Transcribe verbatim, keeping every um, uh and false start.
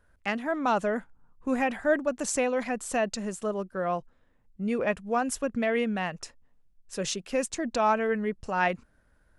And her mother, who had heard what the sailor had said to his little girl, knew at once what Mary meant, so she kissed her daughter and replied,